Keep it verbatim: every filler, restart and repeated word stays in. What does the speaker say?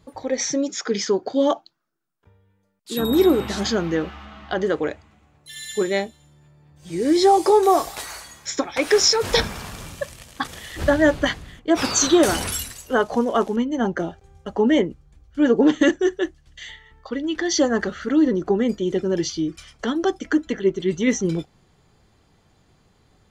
これ炭作りそう。怖っ。いや、見ろよって話なんだよ。あ、出たこれ。これね。友情コンボストライクショットあ、ダメだった。やっぱちげえわ。うわ、この、あ、ごめんね、なんか。あ、ごめん。フロイドごめん。これに関してはなんかフロイドにごめんって言いたくなるし、頑張って食ってくれてるデュースにも